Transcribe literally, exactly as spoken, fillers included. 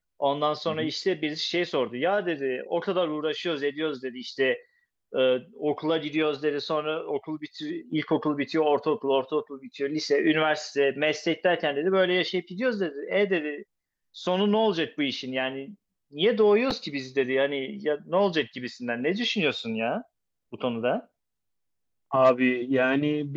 Ondan Hı sonra hı. işte birisi şey sordu. Ya dedi o kadar uğraşıyoruz ediyoruz dedi işte e, okula gidiyoruz dedi. Sonra okul bitiyor, ilkokul bitiyor, ortaokul, ortaokul bitiyor, lise, üniversite, meslek derken dedi böyle yaşayıp gidiyoruz dedi. E dedi sonu ne olacak bu işin yani niye doğuyoruz ki biz dedi. Yani ya ne olacak gibisinden. Ne düşünüyorsun ya bu konuda? Abi yani